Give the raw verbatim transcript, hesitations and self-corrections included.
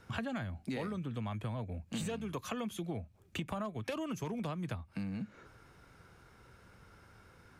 하잖아요. 예. 언론들도 만평하고 기자들도 음. 칼럼 쓰고 비판하고 때로는 조롱도 합니다. 음.